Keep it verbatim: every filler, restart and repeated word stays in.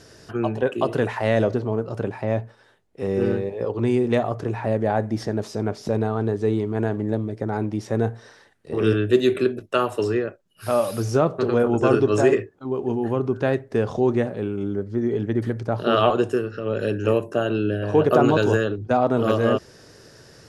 قطر قطر اوكي. الحياة، لو تسمع أغنية قطر الحياة. مم. آه، أغنية لا، قطر الحياة بيعدي سنة في سنة في سنة، وأنا زي ما أنا من لما كان عندي سنة. اه. والفيديو كليب بتاعها فظيع. آه، بالظبط. و- وبرضه بتاعت فظيع. و- وبرضه بتاعت خوجة، الفيديو الفيديو كليب بتاع آه، خوجة. عقدة الخ- اللي هو بتاع ال- خوجة بتاع أرن المطوة، غزال. بتاع أرن اه الغزال. اه.